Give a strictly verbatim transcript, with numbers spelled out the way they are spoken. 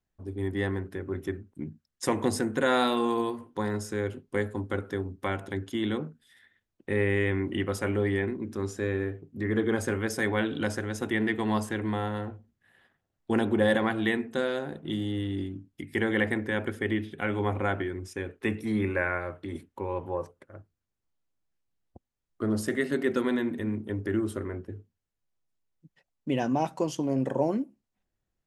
definitivamente, porque son concentrados, pueden ser, puedes comprarte un par tranquilo eh, y pasarlo bien. Entonces, yo creo que una cerveza, igual la cerveza tiende como a ser más, una curadera más lenta y, y creo que la gente va a preferir algo más rápido, no sé, tequila, pisco, vodka. Bueno, no sé qué es lo que tomen en, en, en Perú usualmente. Mira, más consumen ron